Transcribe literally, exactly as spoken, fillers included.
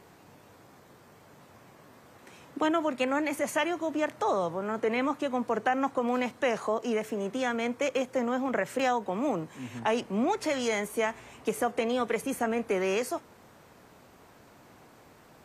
Bueno, porque no es necesario copiar todo, pues no tenemos que comportarnos como un espejo y definitivamente este no es un resfriado común. Uh-huh. Hay mucha evidencia que se ha obtenido precisamente de esos